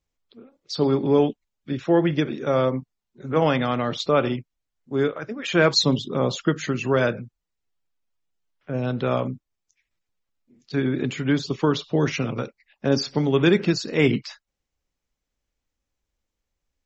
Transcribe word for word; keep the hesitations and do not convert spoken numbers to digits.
so we will, before we get um, going on our study, we, I think we should have some uh, scriptures read. And um, to introduce the first portion of it. And it's from Leviticus eight.